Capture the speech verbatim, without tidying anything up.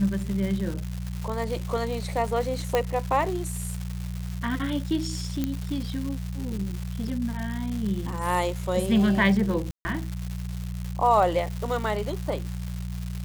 Quando você viajou? Quando a gente, quando a gente casou, a gente foi pra Paris. Ai, que chique, Ju. Que demais. Ai, foi... Você tem vontade de voltar? Olha, o meu marido tem.